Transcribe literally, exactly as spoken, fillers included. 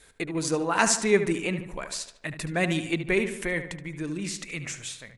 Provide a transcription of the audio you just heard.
It was the last day of the inquest, and to many it bade fair to be the least interesting.